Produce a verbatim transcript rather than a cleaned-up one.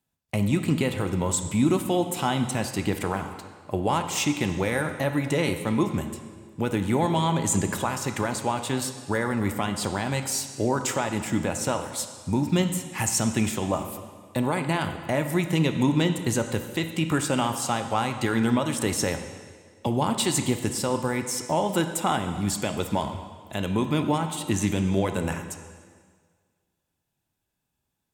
And you can get her the most beautiful time-tested gift around, a watch she can wear every day from Movement. Whether your mom is into classic dress watches, rare and refined ceramics, or tried and true bestsellers, Movement has something she'll love. And right now, everything at Movement is up to fifty percent off site-wide during their Mother's Day sale. A watch is a gift that celebrates all the time you spent with mom, and a Movement watch is even more than that.